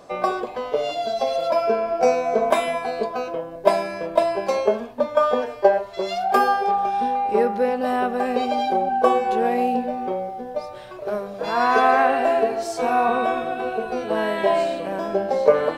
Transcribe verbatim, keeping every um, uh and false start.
You've been having dreams of isolation.